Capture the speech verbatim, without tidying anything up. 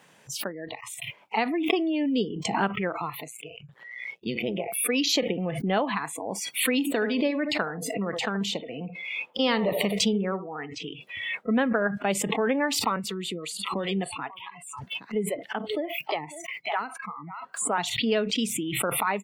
for your desk. Everything you need to up your office game. You can get free shipping with no hassles, free thirty-day returns and return shipping, and a fifteen-year warranty. Remember, by supporting our sponsors, you are supporting the podcast. Visit upliftdesk.com slash POTC for five